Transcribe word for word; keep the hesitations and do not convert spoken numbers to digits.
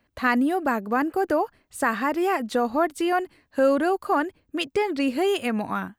ᱛᱷᱟᱹᱱᱤᱭᱚ ᱵᱟᱜᱽᱣᱟᱱ ᱠᱚᱫᱚ ᱥᱟᱦᱟᱨ ᱨᱮᱭᱟᱜ ᱡᱚᱦᱚᱲ ᱡᱤᱭᱚᱱ ᱦᱟᱹᱣᱨᱟᱹᱣ ᱠᱷᱚᱱ ᱢᱤᱫᱴᱟᱝ ᱨᱤᱦᱟᱹᱭᱮ ᱮᱢᱚᱜᱼᱟ ᱾